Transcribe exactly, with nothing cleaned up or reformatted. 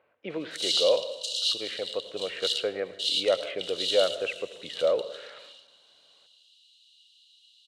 Iwulskiego, który się pod tym oświadczeniem, jak się dowiedziałem, też podpisał.